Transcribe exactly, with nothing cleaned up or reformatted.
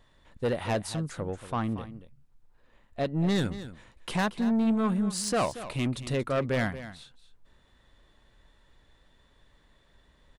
that it had some trouble finding. At noon, Captain Nemo himself came to take our bearings.